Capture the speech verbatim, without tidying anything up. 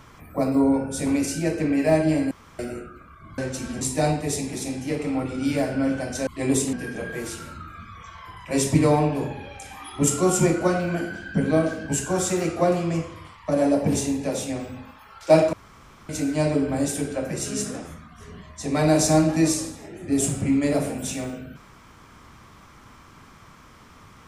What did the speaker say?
Cuando se mecía temeraria en el instantes en que sentía que moriría al no alcanzar de los siguientes trapecio. Respiró hondo, buscó, su ecuánime, perdón, buscó ser ecuánime para la presentación, tal como ha enseñado el maestro trapecista, semanas antes de su primera función.